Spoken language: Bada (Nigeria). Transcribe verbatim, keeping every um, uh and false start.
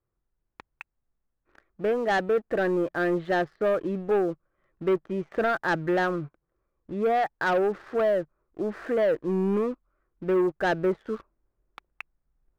Benga betrani anja so ibo beti sran ablam yɛ awofwɛ uflɛ nnu be wuka besu.